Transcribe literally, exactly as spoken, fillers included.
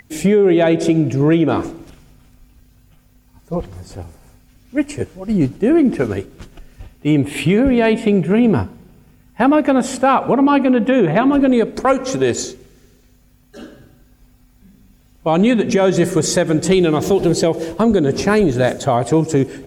Infuriating dreamer. I thought to myself, Richard, what are you doing to me? The infuriating dreamer. How am I going to start? What am I going to do? How am I going to approach this? Well, I knew that Joseph was seventeen, and I thought to myself, I'm going to change that title to